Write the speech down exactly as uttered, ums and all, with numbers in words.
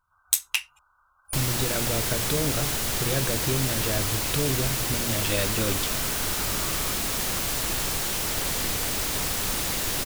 Omugyera gwa Katonga guri ahagati y'enyanja ya Victoria n'enyanja ya Georgia.